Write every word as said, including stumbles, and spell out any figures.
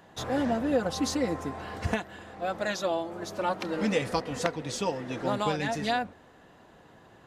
Eh, ma è vero, si senti. Aveva preso un estratto del... Quindi hai fatto un sacco di soldi con no, no, quelle incisioni.